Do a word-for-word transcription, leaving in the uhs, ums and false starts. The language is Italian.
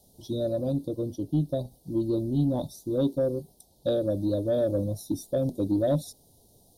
Generalmente concepita, Wilhelmina Slater era di avere un assistente diverso